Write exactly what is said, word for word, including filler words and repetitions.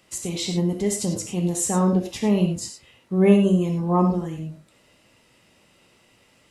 station in the distance came the sound of trains ringing and rumbling.